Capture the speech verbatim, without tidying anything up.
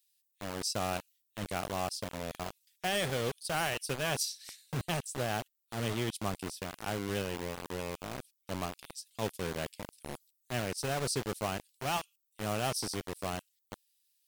and we saw it and got lost on the way home. Anywho, so alright, so that's that's that. I'm a huge Monkees fan. I really, really, really love the Monkees. Hopefully that came through. Anyway, so that was super fun. Well, you know what else is super fun?